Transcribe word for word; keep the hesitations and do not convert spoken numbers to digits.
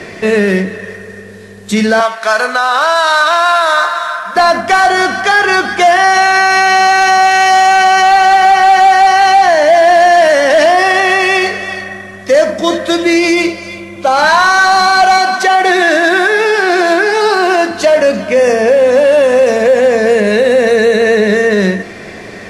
चिला करना दा कर करके ते कुतबी तारा चढ़ चढ़ के